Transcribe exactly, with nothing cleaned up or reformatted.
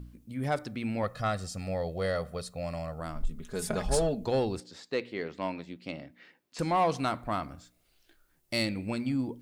you have to be more conscious and more aware of what's going on around you, because Facts. The whole goal is to stick here as long as you can. Tomorrow's not promised. And when you